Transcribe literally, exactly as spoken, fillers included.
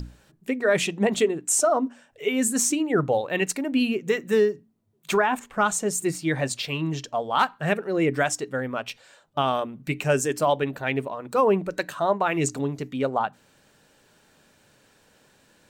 Figure I should mention it some is the Senior Bowl. And it's going to be the, the draft process this year has changed a lot. I haven't really addressed it very much um, because it's all been kind of ongoing, but the combine is going to be a lot.